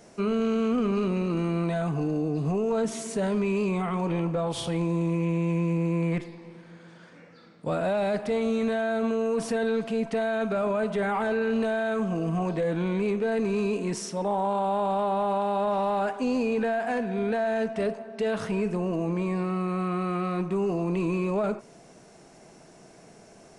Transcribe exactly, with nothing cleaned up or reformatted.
إنه هو السميع البصير. وآتينا موسى الكتاب وجعلناه هدى لبني إسرائيل ألا تتخذوا من دوني وكيلا